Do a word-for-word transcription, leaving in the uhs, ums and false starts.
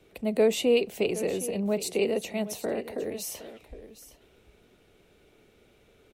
Negotiate phases in which data transfer occurs.